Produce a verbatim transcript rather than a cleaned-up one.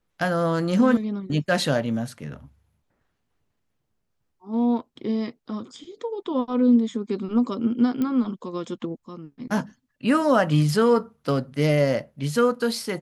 あの、日本にに箇所ありますけど。ああ、えーあ、聞いたことはあるんでしょうけど、なんか、な、何なのかがちょっとわかんないであ、す。要はリゾートで、リゾート施設